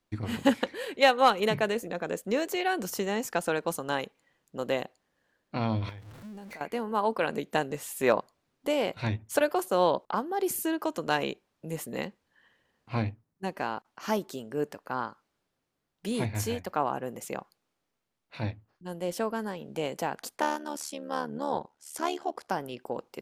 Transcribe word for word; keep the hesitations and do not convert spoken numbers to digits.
違うの？いや、まあ、田舎です、田舎です。ニュージーランド自然しかそれこそないので、ああ、はい。なんか、でもまあ、オークランド行ったんですよ。で、はい。それこそ、あんまりすることないんですね。はい。なんか、ハイキングとか、ビーはいはいはい。チとかはあるんですよ。はい。なんで、しょうがないんで、じゃあ、北の島の最北端に行こうって